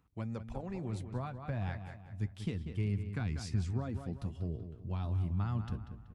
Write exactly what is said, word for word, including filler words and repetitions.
When the pony was brought back, the kid gave Geiss his rifle to hold while he mounted.